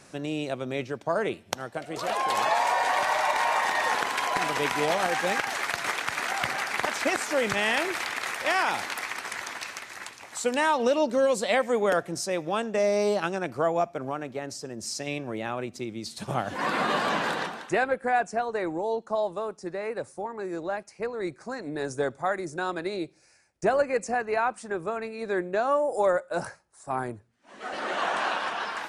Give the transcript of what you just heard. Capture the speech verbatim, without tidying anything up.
nominee of a major party in our country's history. Not a big deal, I think. That's history, man. Yeah. So now little girls everywhere can say, one day I'm going to grow up and run against an insane reality T V star. Democrats held a roll call vote today to formally elect Hillary Clinton as their party's nominee. Delegates had the option of voting either no or, ugh, fine.